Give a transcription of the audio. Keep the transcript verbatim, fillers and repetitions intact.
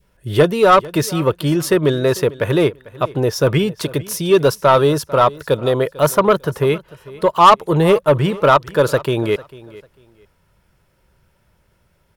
यदि आप किसी वकील से मिलने से पहले अपने सभी चिकित्सीय दस्तावेज़ प्राप्त करने में असमर्थ थे, तो आप उन्हें अभी प्राप्त कर सकेंगे।